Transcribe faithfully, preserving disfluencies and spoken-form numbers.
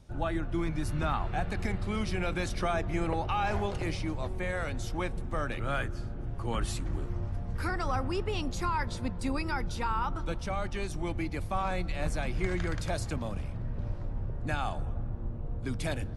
Why you're doing this now? At the conclusion of this tribunal, I will issue a fair and swift verdict. Right. Of course you will. Colonel, are we being charged with doing our job? The charges will be defined as I hear your testimony. Now, Lieutenant.